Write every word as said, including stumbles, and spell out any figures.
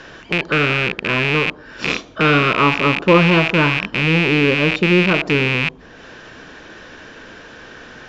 uh, uh, no, uh, of a poor health lah. I mean it will actually help to